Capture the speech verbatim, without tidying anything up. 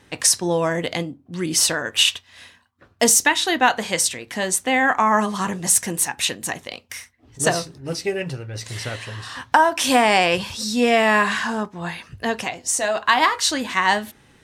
explored and researched, especially about the history, because there are a lot of misconceptions, I think. Let's, so let's get into the misconceptions. Okay. Yeah. Oh, boy. Okay. So I actually have